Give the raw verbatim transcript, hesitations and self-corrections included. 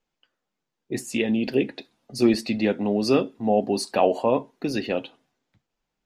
Ist sie erniedrigt, so ist die Diagnose "Morbus Gaucher" gesichert.